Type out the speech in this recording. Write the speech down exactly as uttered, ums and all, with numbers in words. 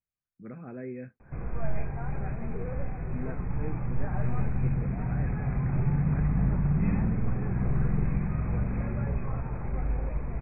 براح عليا.